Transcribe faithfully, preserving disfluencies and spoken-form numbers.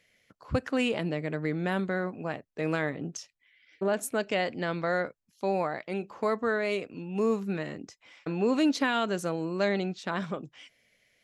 quickly and they're going to remember what they learned. Let's look at number four, incorporate movement. A moving child is a learning child.